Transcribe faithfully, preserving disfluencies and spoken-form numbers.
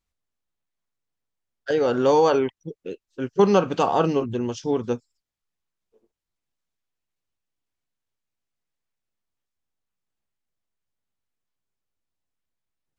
ايوه، اللي هو ال- الكورنر بتاع ارنولد المشهور ده.